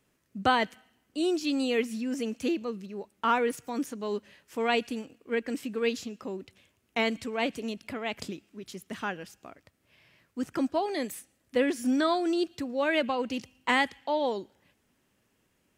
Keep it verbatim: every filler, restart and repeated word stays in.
But engineers using table view are responsible for writing reconfiguration code and to writing it correctly, which is the hardest part. With components, there is no need to worry about it at all.